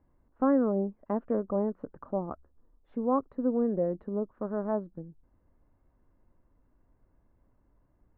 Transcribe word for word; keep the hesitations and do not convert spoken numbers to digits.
Finally, after a glance at the clock, she walked to the window to look for her husband.